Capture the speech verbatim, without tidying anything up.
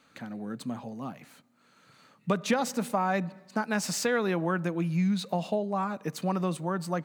kind of words my whole life. But justified is not necessarily a word that we use a whole lot. It's one of those words like